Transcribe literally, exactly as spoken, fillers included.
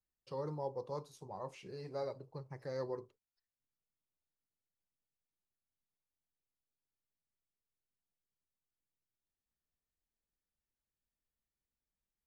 شاورما وبطاطس ومعرفش ايه، لا لا بتكون حكاية برضه.